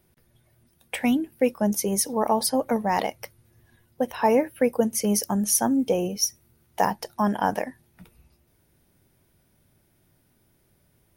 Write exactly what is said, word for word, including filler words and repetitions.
Train frequencies were also erratic, with higher frequencies on some days that on other.